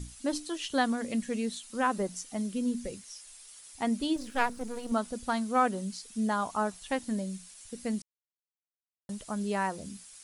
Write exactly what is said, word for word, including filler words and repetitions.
Mister Schlemmer introduced rabbits and guinea pigs, and these rapidly multiplying rodents now are threatening to conserve on the island.